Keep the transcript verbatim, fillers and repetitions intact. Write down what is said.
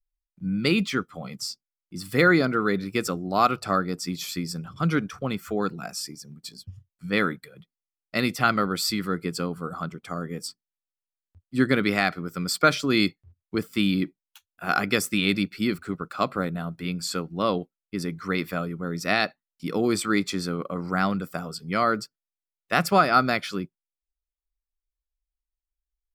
major points. He's very underrated. He gets a lot of targets each season, one hundred twenty-four last season, which is very good. Anytime a receiver gets over one hundred targets, you're going to be happy with him, especially with the, uh, I guess, the A D P of Cooper Kupp right now being so low. He's a great value where he's at. He always reaches a, around one thousand yards. That's why I'm actually